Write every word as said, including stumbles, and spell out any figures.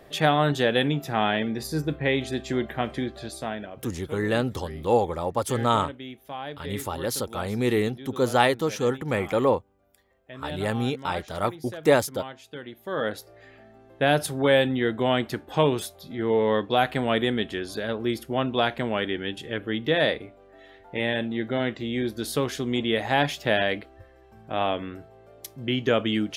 challenge at any time. This is the page that you would come to to sign up. तुजे कडल्यान धंदो वगडावपाचो ना आनी फाल्यां सकाळीं मेरेन तुका जाय तो शर्ट मेळटलो. हालीं आमी आयताराक उक्ते आसता. That's when you're going to post your black and white images, at least one black and white image every day. And you're going to use the social media hashtag um, B W